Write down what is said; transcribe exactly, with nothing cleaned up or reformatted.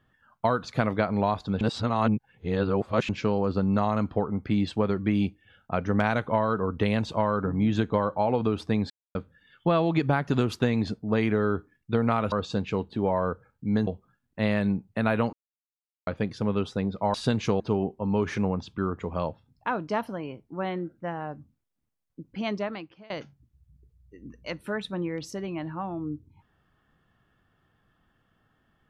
Art's kind of gotten lost in this, and on is essential as a non-important piece, whether it be uh, dramatic art or dance art or music art. All of those things, kind of, well, we'll get back to those things later. They're not as essential to our mental, and and I don't. I think some of those things are essential to emotional and spiritual health. Oh, definitely. When the pandemic hit, at first when you were sitting at home,